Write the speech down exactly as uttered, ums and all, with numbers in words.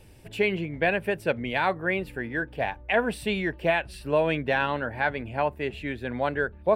Changing benefits of Meow Greens for your cat. Ever see your cat slowing down or having health issues and wonder what